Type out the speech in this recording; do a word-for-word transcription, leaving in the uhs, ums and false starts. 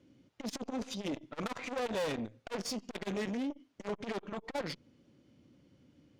Ils sont confiés à Marco Allen, Alcide Paganelli et au pilote local